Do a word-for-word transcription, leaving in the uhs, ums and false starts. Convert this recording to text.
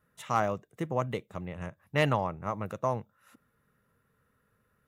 child ที่แปลว่าเด็กคำนี้ฮะแน่นอนนะครับมันก็ต้อง